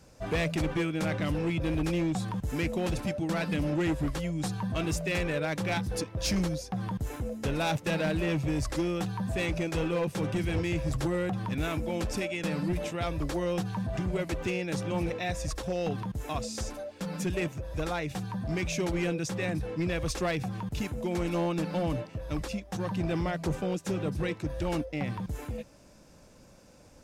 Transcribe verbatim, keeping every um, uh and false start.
Back in the building like I'm reading the news. Make all these people write them rave reviews. Understand that I got to choose. The life that I live is good. Thanking the Lord for giving me His word. And I'm gonna take it and reach around the world. Do everything as long as He's called us to live the life. Make sure we understand we never strive. Keep going on and on. And keep rocking the microphones till the break of dawn. And